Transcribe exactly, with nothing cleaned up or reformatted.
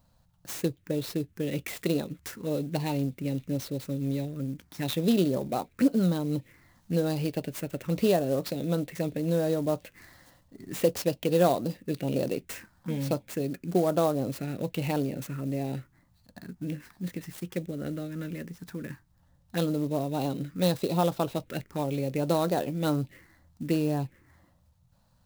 super, super extremt. Och det här är inte egentligen så som jag kanske vill jobba. Men nu har jag hittat ett sätt att hantera det också. Men till exempel nu har jag jobbat sex veckor i rad utan ledigt. Mm. Så att gårdagen så, och i helgen så hade jag, nu ska vi fick jag båda dagarna ledigt, jag tror det. Eller det bara var en. Men jag har i alla fall fått ett par lediga dagar. Men det